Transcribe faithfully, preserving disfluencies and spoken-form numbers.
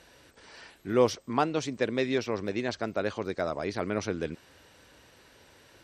Los mandos intermedios, los Medinas Cantalejos de cada país, al menos el del